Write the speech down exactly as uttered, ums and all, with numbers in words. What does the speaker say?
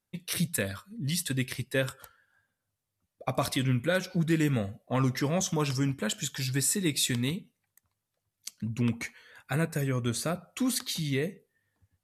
critères, liste des critères à partir d'une plage ou d'éléments. En l'occurrence, moi je veux une plage puisque je vais sélectionner donc à l'intérieur de ça tout ce qui est